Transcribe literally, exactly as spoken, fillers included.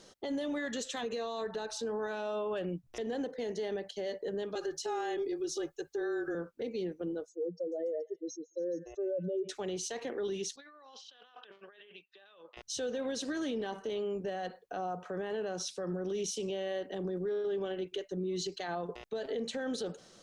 And then we were just trying to get all our ducks in a row. And, and then the pandemic hit. And then by the time it was like the third or maybe even the fourth delay, I think it was the third, for a May twenty-second release, we were all shut up and ready to go. So there was really nothing that uh, prevented us from releasing it. And we really wanted to get the music out. But in terms of